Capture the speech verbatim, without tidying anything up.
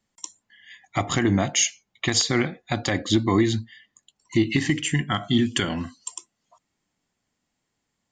Après le match, Castle attaque The Boys et effectue un heel turn.